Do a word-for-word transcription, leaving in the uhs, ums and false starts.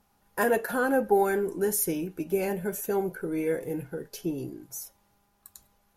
Ancona-born Lisi began her film career in her teens.